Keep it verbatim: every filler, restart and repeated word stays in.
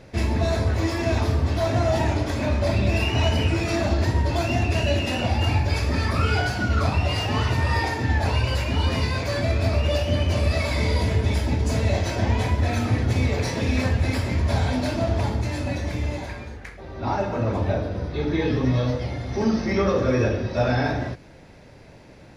எப்படி இருக்கணும் ஃபுல் ஃபீலோட கவிதை தரேன்.